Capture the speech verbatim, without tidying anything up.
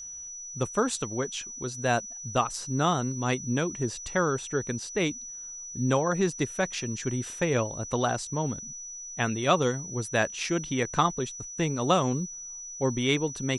The first of which was that thus none might note his terror-stricken state, nor his defection should he fail at the last moment, and the other was that should he accomplish the thing alone, or be able to make